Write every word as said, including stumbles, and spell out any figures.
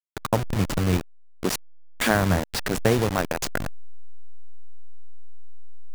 company to me was paramount because they were my best friend.